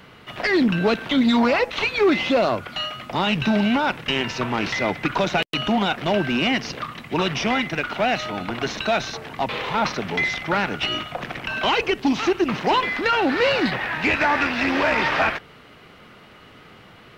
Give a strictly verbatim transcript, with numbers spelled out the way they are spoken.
And what do you answer yourself? I do not answer myself because I do not know the answer. We'll adjourn to the classroom and discuss a possible strategy. I get to sit in front? No, me! Get out of the way, Pat!